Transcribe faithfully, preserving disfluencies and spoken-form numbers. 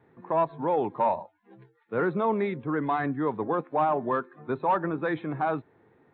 across roll call. There is no need to remind you of the worthwhile work this organization has